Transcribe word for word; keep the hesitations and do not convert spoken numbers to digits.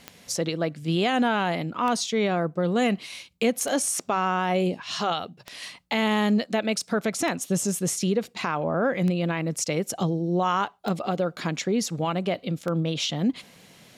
city like Vienna and Austria or Berlin, it's a spy hub. And that makes perfect sense. This is the seat of power in the United States. A lot of other countries want to get information.